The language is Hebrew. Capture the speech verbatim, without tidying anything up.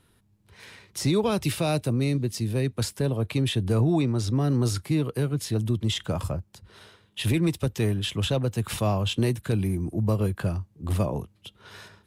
ציור העטיפה התמים בצבעי פסטל רכים שדהו עם הזמן מזכיר ארץ ילדות נשכחת. שביל מתפתל, שלושה בתי כפר, שני דקלים וברקע גבעות.